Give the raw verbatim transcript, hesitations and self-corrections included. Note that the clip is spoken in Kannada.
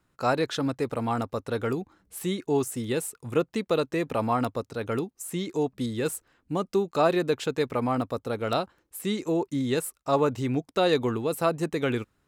ಕಾರ್ಯಕ್ಷಮತೆ ಪ್ರಮಾಣಪತ್ರಗಳು, ಸಿಒಸಿಎಸ್, ವೃತ್ತಿಪರತೆ ಪ್ರಮಾಣಪತ್ರಗಳು, ಸಿಒಪಿಎಸ್ ಮತ್ತು ಕಾರ್ಯದಕ್ಷತೆ ಪ್ರಮಾಣಪತ್ರಗಳ ಸಿಒಇಎಸ್ ಅವಧಿ ಮುಕ್ತಾಯಗೊಳ್ಳುವ ಸಾಧ್ಯತೆಗಳಿರುತ್ತವೆ.